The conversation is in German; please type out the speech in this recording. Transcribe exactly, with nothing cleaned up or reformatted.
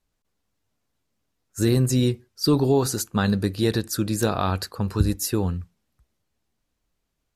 Sehen Sie, so groß ist meine Begierde zu dieser Art Komposition.